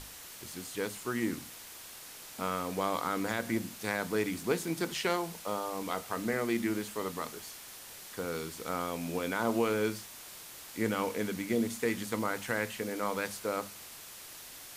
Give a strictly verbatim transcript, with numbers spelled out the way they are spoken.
This is just for you. Uh, while I'm happy to have ladies listen to the show, um, I primarily do this for the brothers. Because um, when I was, you know, in the beginning stages of my attraction and all that stuff,